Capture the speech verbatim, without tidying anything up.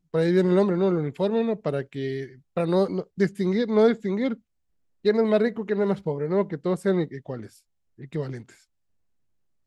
por ahí viene el nombre, ¿no? El uniforme, ¿no? Para que, para no, no distinguir, no distinguir quién es más rico, quién es más pobre, ¿no? Que todos sean iguales, equivalentes.